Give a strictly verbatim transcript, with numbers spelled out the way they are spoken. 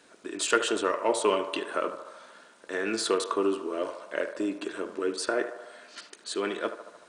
The instructions are also on GitHub and the source code as well at the GitHub website. So any up